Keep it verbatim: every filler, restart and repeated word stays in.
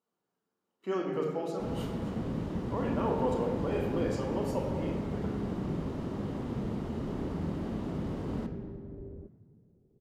Purely because Paul said, I already know what God's got a plan for me, so we're not stopping here.